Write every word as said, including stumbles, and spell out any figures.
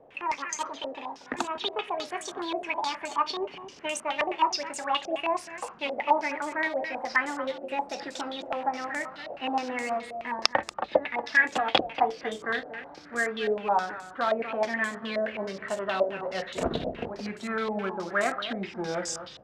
Treatments that we subsequently use with air protection. There's the ribbon edge, which is a wax resist. There's the over and over, which is a vinyl resist that you can use over and over. And then there is uh, a contact type paper where you uh, draw your pattern on here and then cut it out with the etching. What you do with the wax resist